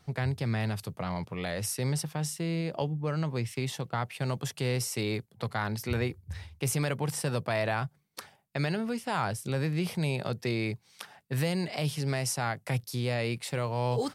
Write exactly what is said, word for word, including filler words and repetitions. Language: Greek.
Μου κάνει και εμένα αυτό το πράγμα που λες. Είμαι σε φάση όπου μπορώ να βοηθήσω κάποιον όπως και εσύ που το κάνεις. Δηλαδή και σήμερα που ήρθες εδώ πέρα, εμένα με βοηθάς. Δηλαδή δείχνει ότι δεν έχεις μέσα κακία ή ξέρω εγώ. Ούτε